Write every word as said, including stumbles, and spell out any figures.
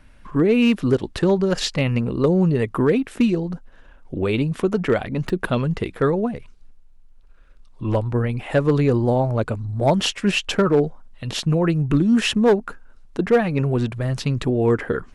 Brave little Tilda standing alone in a great field, waiting for the dragon to come and take her away. Lumbering heavily along like a monstrous turtle and snorting blue smoke, the dragon was advancing toward her.